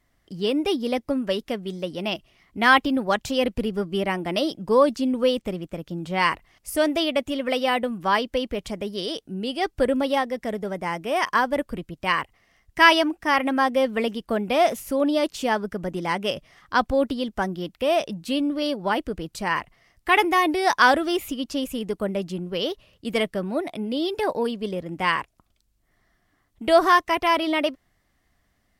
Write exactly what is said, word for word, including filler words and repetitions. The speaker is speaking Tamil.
எந்த இலக்கும் வைக்கவில்லை என நாட்டின் ஒற்றையர் பிரிவு வீராங்கனை கோ ஜின்வே தெரிவித்திருக்கின்றார். சொந்த இடத்தில் விளையாடும் வாய்ப்பை பெற்றதையே மிக பெருமையாக கருதுவதாக அவர் குறிப்பிட்டார். காயம் காரணமாக விலகிக் கொண்ட சோனியா சியாவுக்கு பதிலாக அப்போட்டியில் பங்கேற்க ஜின்வே வாய்ப்பு பெற்றார். கடந்த ஆண்டு அறுவை சிகிச்சை செய்து கொண்ட ஜின்வே இதற்கு முன் நீண்ட ஓய்வில் இருந்தார். டோஹா கட்டாரில் நடை